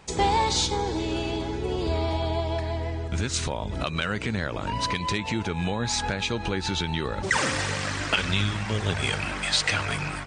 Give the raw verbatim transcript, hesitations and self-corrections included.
Especially in the air. This fall, American Airlines can take you to more special places in Europe. A new millennium is coming.